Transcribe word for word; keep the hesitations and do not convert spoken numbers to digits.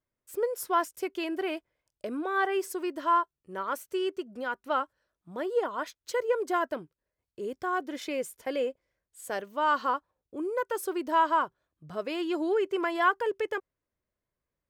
अस्मिन् स्वास्थ्यकेन्द्रे M R ऐ सुविधा नास्तीति ज्ञात्वा मयि आश्चर्यं जातम्। एतादृशे स्थले सर्वाः उन्नतसुविधाः भवेयुः इति मया कल्पितम्।